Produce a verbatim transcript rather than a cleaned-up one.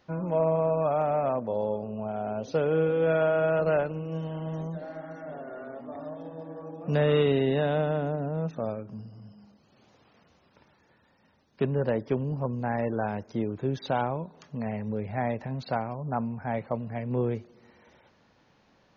Nam mô Bổn Sư Thích Ni Phật. Kính thưa đại chúng, hôm nay là chiều thứ Sáu, ngày mười hai tháng sáu năm hai nghìn không trăm hai mươi,